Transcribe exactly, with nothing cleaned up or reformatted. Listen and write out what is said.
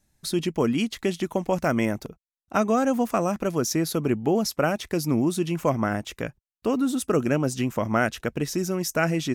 Curso de Políticas de Comportamento. Agora eu vou falar para você sobre boas práticas no uso de informática. Todos os programas de informática precisam estar registrados